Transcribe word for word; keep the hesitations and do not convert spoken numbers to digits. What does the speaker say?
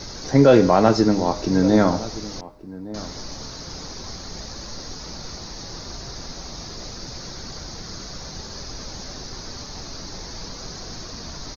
생각이 많아지는 것 같기는 해요.